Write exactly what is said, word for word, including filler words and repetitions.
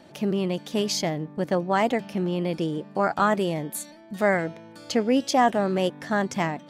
communication with a wider community or audience. Verb, to reach out or make contact